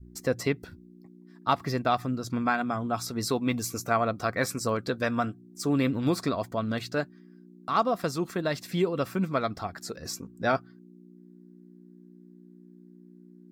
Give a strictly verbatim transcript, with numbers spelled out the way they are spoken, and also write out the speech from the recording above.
ist der Tipp. Abgesehen davon, dass man meiner Meinung nach sowieso mindestens dreimal am Tag essen sollte, wenn man zunehmen und Muskeln aufbauen möchte. Aber versuch vielleicht vier oder fünfmal am Tag zu essen. Ja?